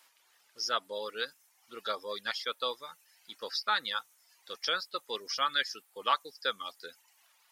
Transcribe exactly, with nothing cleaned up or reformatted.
Zabory, druga wojna światowa i powstania to często poruszane wśród Polaków tematy.